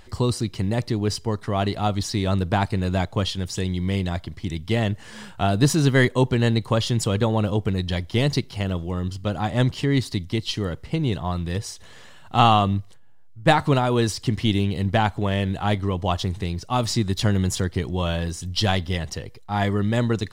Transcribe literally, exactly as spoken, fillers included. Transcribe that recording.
closely connected with sport karate? Obviously, on the back end of that question of saying you may not compete again. Uh, this is a very open-ended question, so I don't want to open a gigantic can of worms, but I am curious to get your opinion on this. Um, back when I was competing and back when I grew up watching things, obviously the tournament circuit was gigantic. I remember the